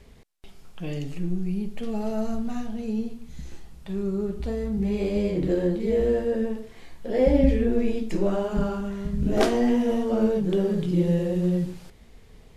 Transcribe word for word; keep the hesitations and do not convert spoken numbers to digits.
Réjouis-toi, Marie, toute aimée de Dieu. Réjouis-toi, Mère de Dieu.